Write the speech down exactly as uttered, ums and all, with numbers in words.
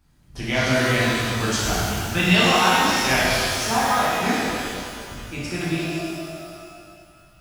Together again for the first time. Vanilla Ice? Yes. Is that right? It's going to be